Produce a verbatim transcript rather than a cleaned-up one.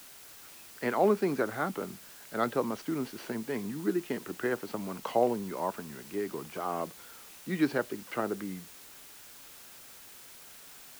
And all the things that happen, and I tell my students the same thing, you really can't prepare for someone calling you, offering you a gig or a job. You just have to try to be